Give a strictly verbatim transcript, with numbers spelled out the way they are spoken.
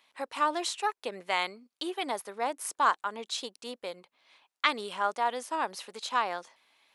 Her pallor struck him then, even as the red spot on her cheek deepened, and he held out his arms for the child.